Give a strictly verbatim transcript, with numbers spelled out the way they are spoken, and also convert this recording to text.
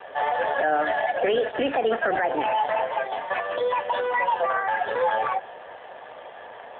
So three, three settings for brightness.